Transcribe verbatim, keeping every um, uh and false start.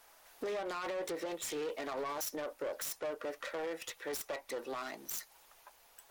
Leonardo da Vinci, in a lost notebook, spoke of curved perspective lines.